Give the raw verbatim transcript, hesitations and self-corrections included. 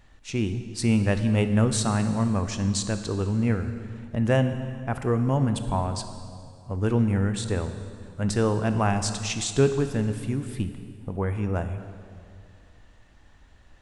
She, seeing that he made no sign or motion, stepped a little nearer, and then, after a moment's pause, a little nearer still, until at last she stood within a few feet of where he lay.